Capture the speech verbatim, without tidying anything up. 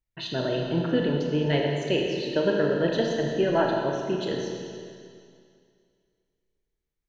internationally, including to the United States, to deliver religious and theological speeches.